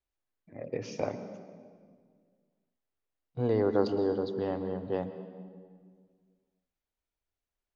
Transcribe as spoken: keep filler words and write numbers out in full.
Exacto. Libros, libros, bien, bien, bien.